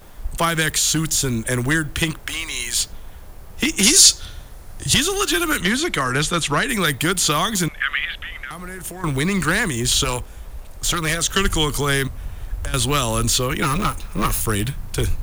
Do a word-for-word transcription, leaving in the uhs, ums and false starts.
five X suits and, and weird pink beanies. He, he's he's a legitimate music artist that's writing like good songs, and I mean he's being nominated for and winning Grammys, so certainly has critical acclaim as well. And so, you know, I'm not I'm not afraid to